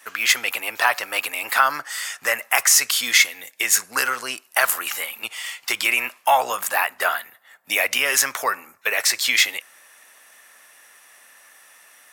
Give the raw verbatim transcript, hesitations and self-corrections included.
contribution, make an impact, and make an income, then execution is literally everything to getting all of that done. The idea is important, but execution